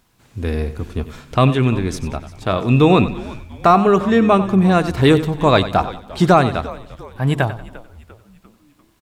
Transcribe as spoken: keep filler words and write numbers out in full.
네, 그렇군요. 다음 질문 드리겠습니다. 자, 운동은 땀을 흘릴 만큼 해야지 다이어트 효과가 있다. 기다 아니다? 아니다.